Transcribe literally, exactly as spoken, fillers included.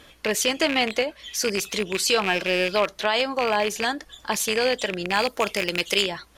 Recientemente, su distribución alrededor Triangle Island ha sido determinado por telemetría.